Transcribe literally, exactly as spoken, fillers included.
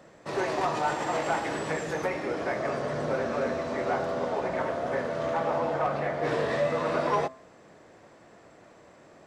Doing one lap, coming back in the pits, they may do a second, but it's not only two laps before they come into the pits. Have the whole car checked in.